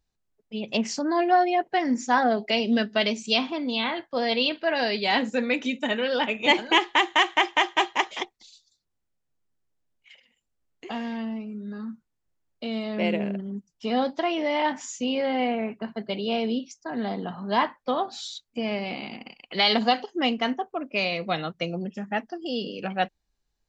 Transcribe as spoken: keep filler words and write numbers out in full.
Bien, eso no lo había pensado, ok. Me parecía genial poder ir, pero ya se me quitaron las ganas. Ay, no. Pero Em, ¿qué otra idea así de cafetería he visto? La de los gatos, que la de los gatos me encanta porque, bueno, tengo muchos gatos y los gatos.